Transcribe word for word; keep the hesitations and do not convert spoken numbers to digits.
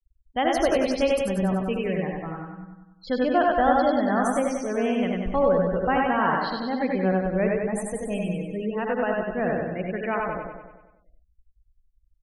That is what your statesmen don't figure enough on. She'll give up Belgium and Alsace-Lorraine and Poland, but by God, she'll never give up the road to Mesopotamia until you have her by the throat and make her drop it.